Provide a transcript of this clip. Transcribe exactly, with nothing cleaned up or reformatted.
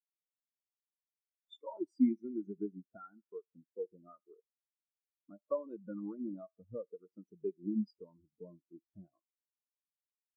Storm season is a busy time for consulting arborists. My phone had been ringing off the hook ever since a big windstorm had blown through town.